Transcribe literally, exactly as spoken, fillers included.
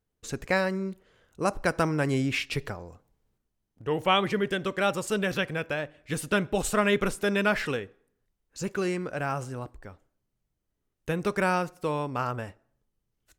setkání, Lapka tam na něj již čekal. Doufám, že mi tentokrát zase neřeknete, že se ten posranej prsten nenašli, řekl jim rázně Lapka. Tentokrát to máme. V